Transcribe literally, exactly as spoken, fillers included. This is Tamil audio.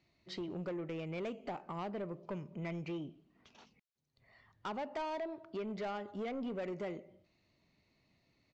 உங்களுடைய நிலைத்த ஆதரவுக்கும் நன்றி. அவதாரம் என்றால் இறங்கி வருதல்.